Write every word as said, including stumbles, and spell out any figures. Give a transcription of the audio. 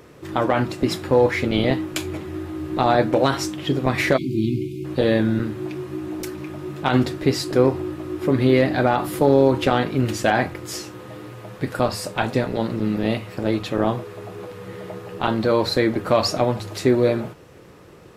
I ran to this portion here. I blasted with my shotgun um, and pistol from here about four giant insects, because I don't want them there for later on, and also because I wanted to um,